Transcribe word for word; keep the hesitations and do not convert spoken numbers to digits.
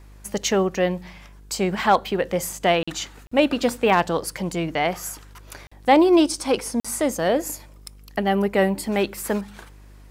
the children to help you at this stage. Maybe just the adults can do this. Then you need to take some scissors, and then we're going to make some